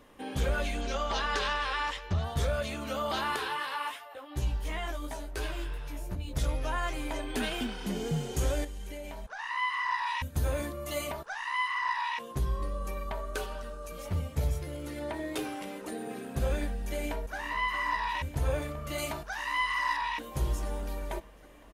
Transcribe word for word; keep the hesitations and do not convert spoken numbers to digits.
Girl, you know I, girl, you know I don't need candles and cake, just need your body to make the birthday, birthday. Birthday, birthday.